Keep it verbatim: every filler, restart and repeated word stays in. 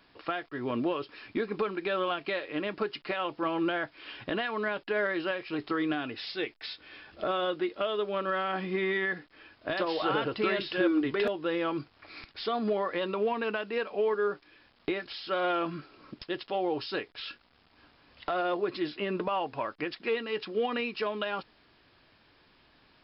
factory one was. You can put them together like that, and then put your caliper on there, and that one right there is actually three ninety-six. Uh, the other one right here, that's so uh, I tend to build them somewhere, and the one that I did order, it's um, it's four oh six, uh, which is in the ballpark. It's and it's one each on down.